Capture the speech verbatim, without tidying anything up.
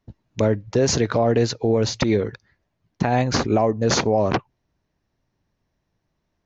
But this record is oversteered. Thanks Loudness War.